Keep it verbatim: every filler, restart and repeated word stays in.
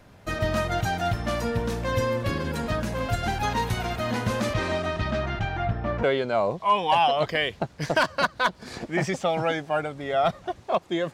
So you know. Oh wow, okay. This is already part of the uh, of the